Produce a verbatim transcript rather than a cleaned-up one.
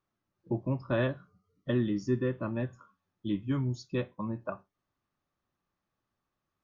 Au contraire, elle les aidait à mettre les vieux mousquets en état.